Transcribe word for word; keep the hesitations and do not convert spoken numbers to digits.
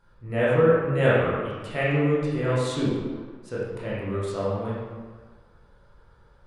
"Never, never eat kangaroo tail soup," said the Kangaroo solemnly.